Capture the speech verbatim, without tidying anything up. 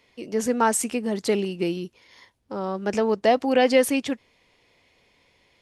जैसे मासी के घर चली गई, अ, मतलब होता है पूरा जैसे ही छुट्टी